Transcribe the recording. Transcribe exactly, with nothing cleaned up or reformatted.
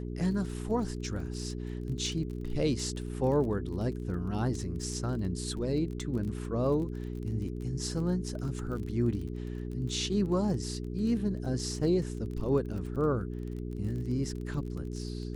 and a fourth dress, and she paced forward like the rising sun, and swayed to and fro in the insolence of her beauty. And she was, even as saith the poet of her in these couplets,